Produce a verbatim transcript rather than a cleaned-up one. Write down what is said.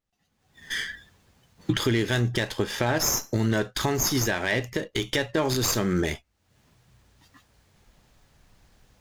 Outre les vingt-quatre faces, on note trente-six arêtes et quatorze sommets.